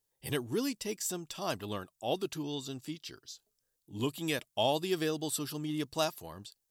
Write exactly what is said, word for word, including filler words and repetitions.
and it really takes some time to learn all the tools and features. Looking at all the available social media platforms,